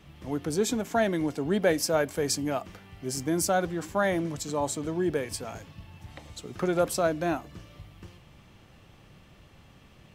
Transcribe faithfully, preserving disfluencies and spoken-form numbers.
And we position the framing with the rebate side facing up. This is the inside of your frame, which is also the rebate side. So we put it upside down.